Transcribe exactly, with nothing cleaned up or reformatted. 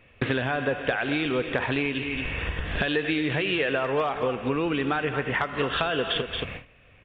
مثل هذا التعليل والتحليل الذي يهيئ الأرواح والقلوب لمعرفة حق الخالق.